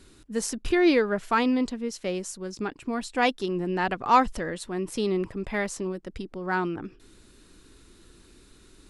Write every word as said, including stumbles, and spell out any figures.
The superior refinement of his face was much more striking than that of Arthur's when seen in comparison with the people round them.